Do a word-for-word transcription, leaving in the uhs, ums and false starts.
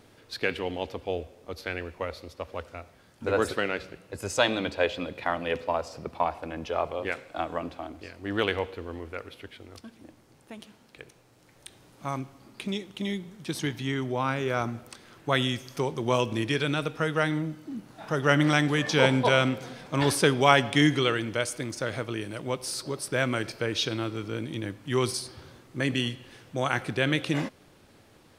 schedule multiple outstanding requests and stuff like that. But it works very nicely. It's the same limitation that currently applies to the Python and Java yeah. uh, runtimes. Yeah, we really hope to remove that restriction now. Okay. Yeah. Thank you. Okay. Um, can you can you just review why um, why you thought the world needed another program programming language, and um, and also why Google are investing so heavily in it? What's what's their motivation other than, you know, yours maybe more academic in?